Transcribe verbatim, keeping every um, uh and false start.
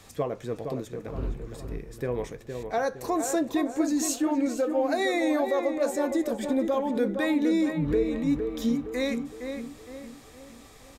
L'histoire la plus importante de SmackDown. C'était vraiment chouette. À la trente-cinquième position, nous avons... Hey, on va replacer un titre puisque nous parlons de Bayley. Bayley qui est...